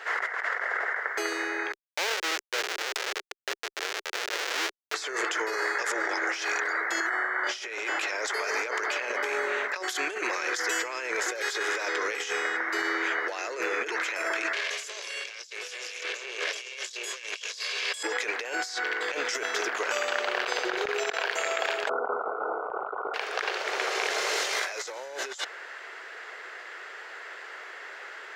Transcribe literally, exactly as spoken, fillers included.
Servitor of a watershed. Shade cast by the upper canopy helps minimize the drying effects of evaporation, while in the middle canopy, will condense and drip to the ground. As all this